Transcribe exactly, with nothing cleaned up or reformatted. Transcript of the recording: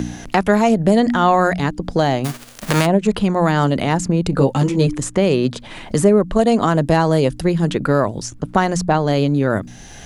After I had been an hour at the play, the manager came around and asked me to go underneath the stage as they were putting on a ballet of three hundred girls, the finest ballet in Europe.